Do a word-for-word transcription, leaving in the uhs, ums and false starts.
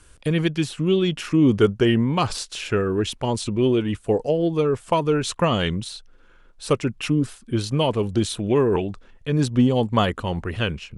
And if it is really true that they must share responsibility for all their father's crimes, such a truth is not of this world and is beyond my comprehension.